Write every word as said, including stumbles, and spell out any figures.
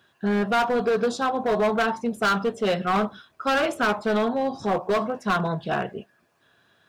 و با داداشم و بابام رفتیم سمت تهران، کارهای ثبت نام و خوابگاه رو تمام کردیم.